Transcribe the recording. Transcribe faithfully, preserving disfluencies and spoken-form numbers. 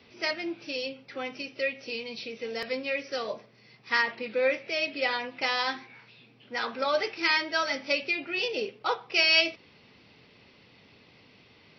seventeenth, twenty thirteen, and she's eleven years old. Happy birthday, Bianca. Now blow the candle and take your greenie. Okay.